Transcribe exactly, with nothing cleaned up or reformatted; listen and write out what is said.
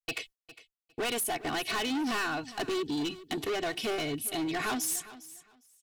like, wait a second, like, how do you have a baby and three other kids and your house